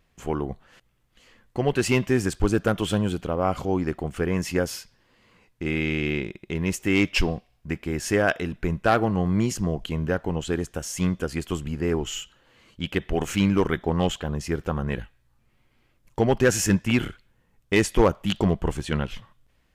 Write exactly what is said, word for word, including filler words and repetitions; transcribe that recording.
ufólogo. ¿Cómo te sientes después de tantos años de trabajo y de conferencias eh, en este hecho de que sea el Pentágono mismo quien dé a conocer estas cintas y estos videos y que por fin lo reconozcan en cierta manera? ¿Cómo te hace sentir esto a ti como profesional?